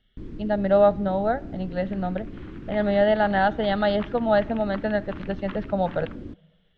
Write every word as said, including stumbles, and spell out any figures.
In the Middle of Nowhere, en inglés el nombre, en el medio de la nada se llama, y es como ese momento en el que tú te sientes como perdido.